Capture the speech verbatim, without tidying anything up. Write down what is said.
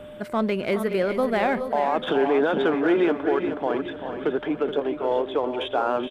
The funding is available there. Oh, absolutely. That's a really important point for the people of Donegal to understand.